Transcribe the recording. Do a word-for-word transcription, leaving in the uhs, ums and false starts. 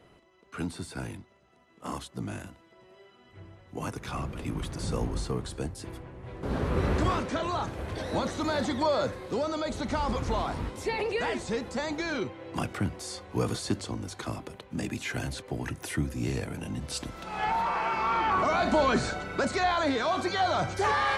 Prince Hussein asked the man why the carpet he wished to sell was so expensive. Come on, cuddle up! What's the magic word? The one that makes the carpet fly? Tengu! That's it, Tengu! My prince, whoever sits on this carpet, may be transported through the air in an instant. All right, boys, let's get out of here, all together!